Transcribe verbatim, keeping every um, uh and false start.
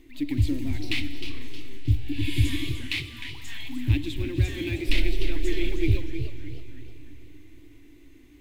to conserve oxygen. I just want to rap in ninety seconds without breathing. Here we go.